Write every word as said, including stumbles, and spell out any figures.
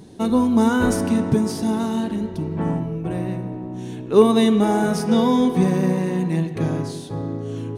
hago más que pensar en tu nombre, lo demás no viene al caso.